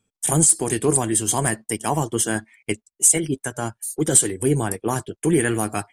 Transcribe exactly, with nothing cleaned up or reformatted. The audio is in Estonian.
Transporditurvalisuse Amet tegi avalduse, et selgitada, kuidas oli võimalik laetud tulirelvaga